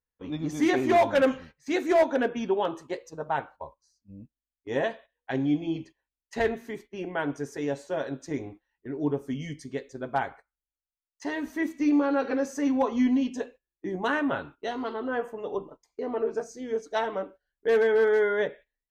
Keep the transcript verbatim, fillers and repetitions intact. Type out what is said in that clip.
You see if you're gonna see if you're gonna be the one to get to the bag box, mm. yeah, and you need ten, fifteen man to say a certain thing in order for you to get to the bag. ten, fifteen man are gonna say what you need to. Who, my man? Yeah, man, I know him from the old man. Yeah, man, he was a serious guy, man. Wait, wait, wait, wait, wait.